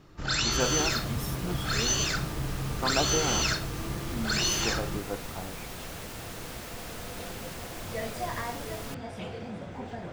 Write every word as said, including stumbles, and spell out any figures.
Vous avez un fils, monsieur? J'en avais un qui serait de votre âge.